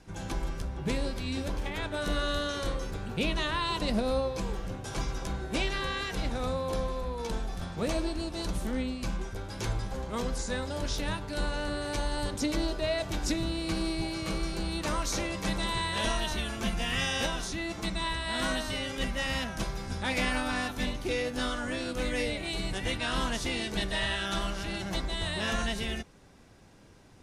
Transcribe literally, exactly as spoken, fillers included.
Build you a cabin in Idaho. In Idaho, we'll be living free. Don't sell no shotgun to a deputy. Don't shoot me down. Don't shoot me down. Don't shoot me down. Don't shoot me down. I got a wife and kids on a Ruby Ridge, and they're gonna shoot me down. Shoot me down. Gonna shoot